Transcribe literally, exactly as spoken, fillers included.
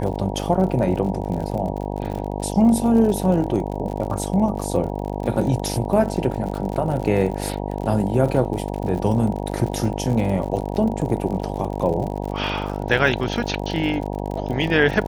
배웠던 철학이나 이런 부분에서 성설설도 있고 약간 성악설, 약간 이 두 가지를 그냥 간단하게 나는 이야기하고 싶은데 너는 그 둘 중에 어떤 쪽에 조금 더 가까워? 하, 내가 이거 솔직히 고민을 해본